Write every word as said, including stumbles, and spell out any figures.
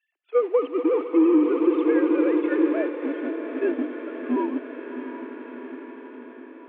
So it was with no feelings of despair that I turned back into the business of the